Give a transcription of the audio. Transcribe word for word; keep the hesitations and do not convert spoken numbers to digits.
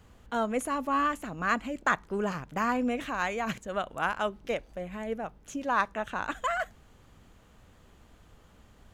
เออไม่ทราบว่าสามารถให้ตัดกุหลาบได้ไหมคะอยากจะแบบว่าเอาเก็บไปให้แบบที่รักอะค่ะ